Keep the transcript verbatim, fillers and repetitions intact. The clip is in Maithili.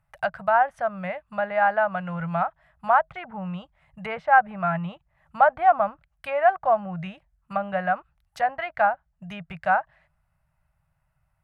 अखबार सबमे मलयाला मनोरमा, मातृभूमि, देशाभिमानी, मध्यमम, केरल कौमुदी, मंगलम, चंद्रिका, दीपिका,